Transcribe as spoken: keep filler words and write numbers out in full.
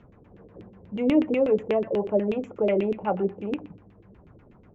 Do you yourself openly, squarely, publicly?